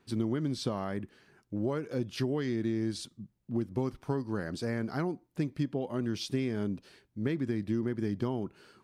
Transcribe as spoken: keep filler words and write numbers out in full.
and the women's side, what a joy it is with both programs. And I don't think people understand, maybe they do, maybe they don't,